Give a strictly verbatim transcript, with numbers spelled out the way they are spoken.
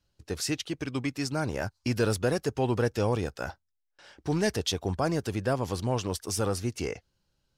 всички придобити знания и да разберете по-добре теорията. Помнете, че компанията ви дава възможност за развитие.